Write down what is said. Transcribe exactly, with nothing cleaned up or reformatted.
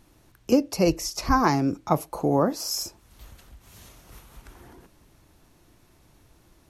It takes time, of course.